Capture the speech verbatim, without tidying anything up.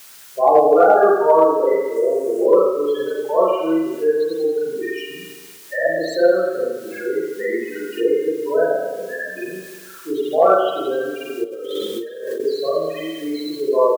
While the latter part of April, the work was in a partially defensible condition, and the seventh Infantry, Major Jacob Brown commanding, was marched to them to garrison yet with some few pieces of artillery.